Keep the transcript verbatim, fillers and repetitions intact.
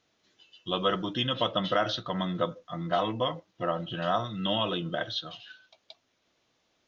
La barbotina pot emprar-se com en galba, però en general no a la inversa.